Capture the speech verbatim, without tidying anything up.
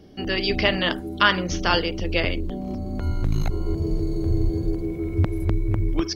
and you can uninstall it again. What's